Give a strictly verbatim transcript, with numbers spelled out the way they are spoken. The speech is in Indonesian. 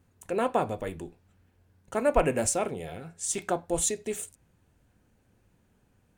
Kenapa, Bapak Ibu? Karena pada dasarnya, sikap positif